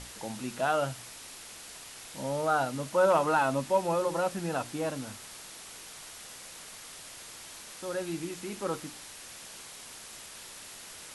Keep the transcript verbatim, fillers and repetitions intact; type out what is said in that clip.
complicada. No, va, no puedo hablar, no puedo mover los brazos ni las piernas. Sobreviví, sí, pero si...